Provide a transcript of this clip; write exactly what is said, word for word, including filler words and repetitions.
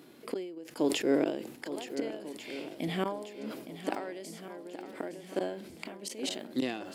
with culture, uh, culture, culture, and how and how the artists are really part of the conversation. Yeah.